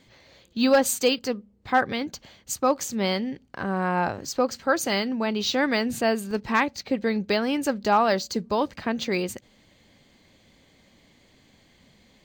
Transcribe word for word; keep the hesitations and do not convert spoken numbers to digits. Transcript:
U S State Department spokesman, uh, spokesperson Wendy Sherman says the pact could bring billions of dollars to both countries.